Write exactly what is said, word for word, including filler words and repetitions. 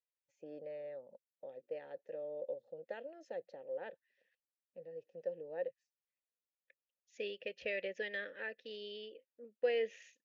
cine o, o al teatro o juntarnos a charlar en los distintos lugares. Sí, qué chévere suena. Aquí, pues